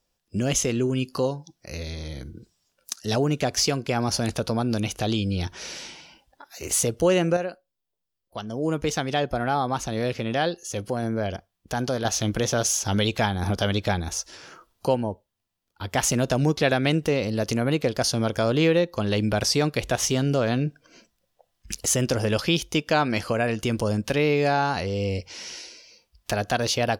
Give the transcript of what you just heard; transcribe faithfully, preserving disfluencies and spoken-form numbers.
no es el único, eh, la única acción que Amazon está tomando en esta línea. Se pueden ver, cuando uno empieza a mirar el panorama más a nivel general, se pueden ver tanto de las empresas americanas, norteamericanas, como acá se nota muy claramente en Latinoamérica el caso de Mercado Libre, con la inversión que está haciendo en centros de logística, mejorar el tiempo de entrega, eh, tratar de llegar a